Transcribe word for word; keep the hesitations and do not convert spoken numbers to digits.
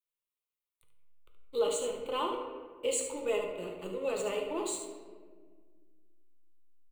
La central és coberta a dues aigües